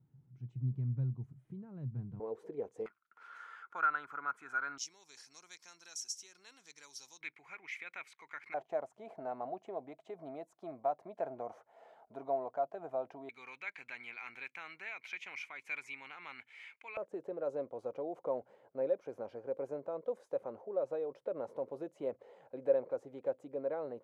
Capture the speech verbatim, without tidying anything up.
Przeciwnikiem Belgów w finale będą Austriacy. Pora na informacje z aren zimowych. Norweg Andreas Stjernen wygrał zawody Pucharu Świata w skokach narciarskich na mamucim obiekcie w niemieckim Bad Mitterndorf. Drugą lokatę wywalczył jego rodak Daniel Andre Tande, a trzecią Szwajcar Simon Ammann. Polacy tym razem poza czołówką. Najlepszy z naszych reprezentantów, Stefan Hula, zajął czternastą pozycję. Liderem klasyfikacji generalnej